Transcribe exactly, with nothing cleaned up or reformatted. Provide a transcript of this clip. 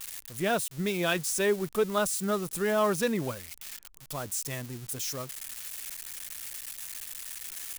If you asked me, I'd say we couldn't last another three hours anyway, replied Stanley with a shrug.